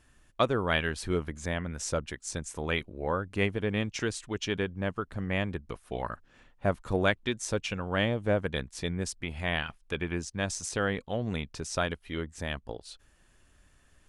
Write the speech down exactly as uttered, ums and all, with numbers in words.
Other writers who have examined the subject since the late war gave it an interest which it had never commanded before, have collected such an array of evidence in this behalf that it is necessary only to cite a few examples.